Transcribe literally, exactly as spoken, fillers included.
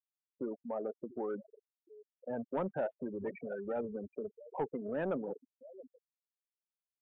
through my list of words, and one passed through the dictionary rather than sort of poking randomly.